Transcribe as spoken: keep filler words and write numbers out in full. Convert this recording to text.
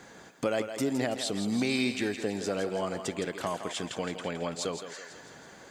but I didn't have some major things that I wanted to get accomplished in twenty twenty-one. So